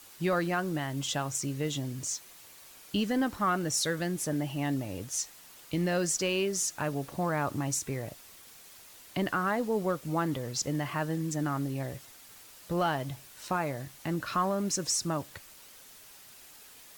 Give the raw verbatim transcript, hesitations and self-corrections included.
Your young men shall see visions, even upon the servants and the handmaids. In those days I will pour out my Spirit, and I will work wonders in the heavens and on the earth, blood, fire, and columns of smoke.